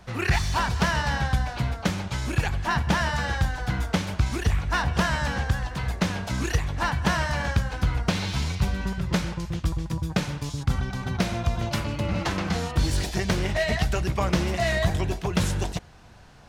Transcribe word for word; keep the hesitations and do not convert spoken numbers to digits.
Où est-ce que t'es né? Et qui t'a dépanné? Contrôle de police.